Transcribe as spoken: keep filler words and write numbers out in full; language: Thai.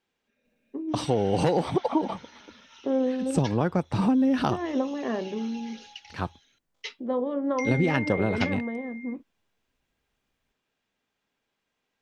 อืมโอ้โห เสองออร้อยกว่าตอนเลยอ่ะใช่ลองไปอ่านดูครับแล้วน้องแล้วมีพี่อ่านจบเรื่องไหนแนะแล้วเหรอครับเนี่ยนำไหมอ่ะหึ